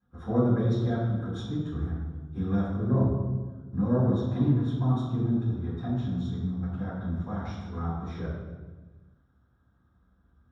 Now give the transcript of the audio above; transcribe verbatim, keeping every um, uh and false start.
Before the base captain could speak to him, he left the room, nor was any response given to the attention signal the captain flashed throughout the ship.